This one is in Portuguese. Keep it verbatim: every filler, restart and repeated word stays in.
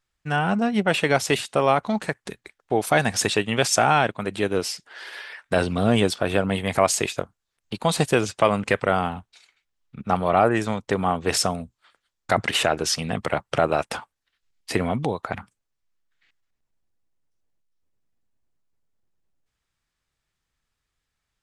Nada, e vai chegar a sexta lá, como que é que o povo faz, né? Sexta de aniversário, quando é dia das, das mães, eles fazem- geralmente vem aquela sexta. E com certeza, falando que é pra namorada, eles vão ter uma versão caprichada, assim, né? Pra, pra data. Seria uma boa, cara.